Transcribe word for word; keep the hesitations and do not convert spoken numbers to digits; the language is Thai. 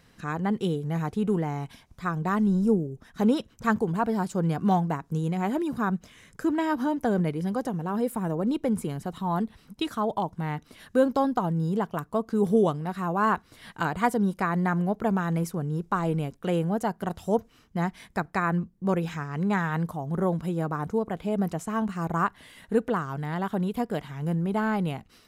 นั่นเองนะคะที่ดูแลทางด้านนี้อยู่คราวนี้ทางกลุ่มภาคประชาชนเนี่ยมองแบบนี้นะคะถ้ามีความคืบหน้าเพิ่มเติมเนี่ยดิฉันก็จะมาเล่าให้ฟังแต่ว่านี่เป็นเสียงสะท้อนที่เขาออกมาเบื้องต้นตอนนี้หลักๆก็คือห่วงนะคะว่าถ้าจะมีการนำงบประมาณในส่วนนี้ไปเนี่ยเกรงว่าจะกระทบนะกับการบริหารงานของโรงพยาบาลทั่วประเทศมันจะสร้างภาระหรือเปล่านะแล้วคราวนี้ถ้าเกิดหาเงินไม่ได้เนี่ย